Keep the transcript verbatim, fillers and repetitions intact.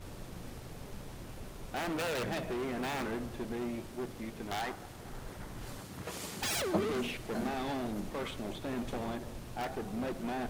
I'm very happy and honored to be with you tonight. I wish from my own personal standpoint I could make my